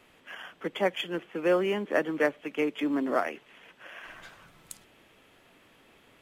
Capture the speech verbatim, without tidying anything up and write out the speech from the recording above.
protection of civilians, and investigate human rights.